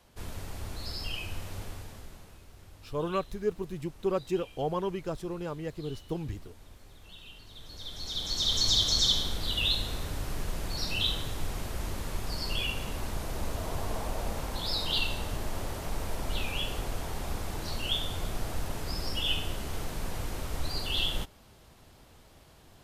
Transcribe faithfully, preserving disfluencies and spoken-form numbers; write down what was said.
শরণার্থীদের প্রতি যুক্তরাজ্যের অমানবিক আচরণে আমি একেবারে স্তম্ভিত।